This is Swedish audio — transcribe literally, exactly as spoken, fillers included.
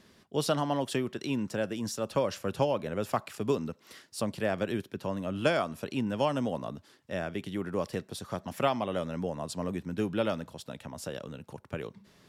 Och sen har man också gjort ett inträde i installatörsföretagen, ett fackförbund som kräver utbetalning av lön för innevarande månad. Eh, vilket gjorde då att helt plötsligt sköt man fram alla löner i månad, så man låg ut med dubbla lönekostnader kan man säga under en kort period.